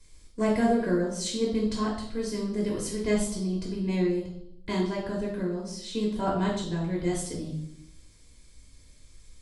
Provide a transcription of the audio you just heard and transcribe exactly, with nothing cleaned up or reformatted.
Like other girls, she had been taught to presume that it was her destiny to be married, and like other girls, she had thought much about her destiny.